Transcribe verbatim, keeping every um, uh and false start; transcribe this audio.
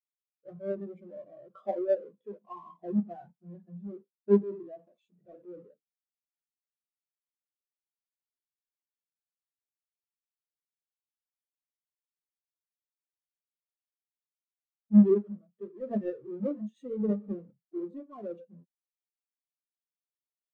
然后那个什么烤肉就啊好一般，可能还是欧洲比较好吃比较多一点。嗯，有可能，对，我感觉伦敦还是一个很国际化的城市。